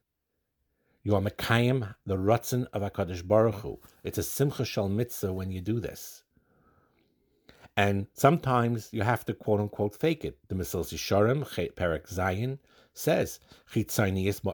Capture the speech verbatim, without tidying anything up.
You are mekayim the ratzon of HaKadosh Baruch Hu. It's a simcha shel mitzvah when you do this. And sometimes you have to quote-unquote fake it. The Mesilas Yesharim, Perek Zayin, says, Chitzonius